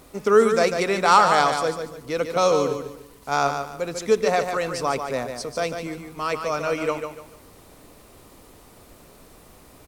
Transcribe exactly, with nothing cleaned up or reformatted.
through, they get into our house, they get a code. Uh, but it's good to have friends like that. So thank you, Michael. I know you don't